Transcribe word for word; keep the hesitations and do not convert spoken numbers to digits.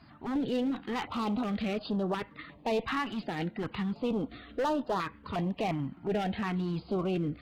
อุ้งอิงและพานทองแท้ชินวัตรไปภาคอีสานเกือบทั้งสิ้นไล่จากขอนแก่นอุดรธานีสุรินทร์